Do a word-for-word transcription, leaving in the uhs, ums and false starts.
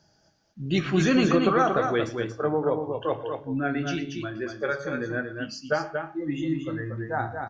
Diffusione incontrollata questa provocò purtroppo una legittima esasperazione dell'artista e origini di quella verità.